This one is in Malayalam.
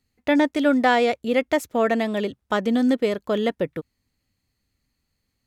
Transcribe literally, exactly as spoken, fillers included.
പട്ടണത്തിലുണ്ടായ ഇരട്ട സ്ഫോടനങ്ങളിൽ പതിനൊന്ന് പേർ കൊല്ലപ്പെട്ടു